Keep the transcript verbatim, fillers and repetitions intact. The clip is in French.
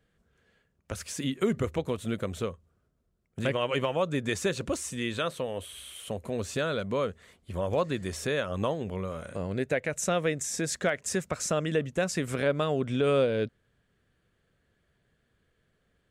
Parce qu'eux, ils peuvent pas continuer comme ça. Ils vont, avoir, ils vont avoir des décès. Je sais pas si les gens sont, sont conscients là-bas. Ils vont avoir des décès en nombre. Là. On est à quatre cent vingt-six cas actifs par cent mille habitants. C'est vraiment au-delà... Euh